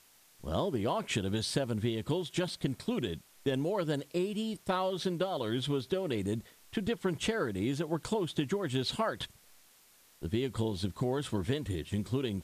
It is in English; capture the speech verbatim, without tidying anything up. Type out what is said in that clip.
Well, the auction of his seven vehicles just concluded. Then more than eighty thousand dollars was donated to different charities that were close to George's heart. The vehicles, of course, were vintage, including